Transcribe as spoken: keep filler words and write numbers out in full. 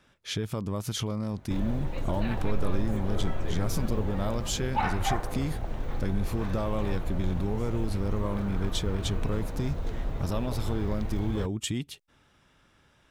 šéfa dvadsaťčlenného tímu a on mi povedal jedinú vec, že, že ja som to robil najlepšie zo všetkých, tak mi furt dávali akoby, že dôveru, zverovali mi väčšie a väčšie projekty a za mnou sa chodili len tí ľudia učiť.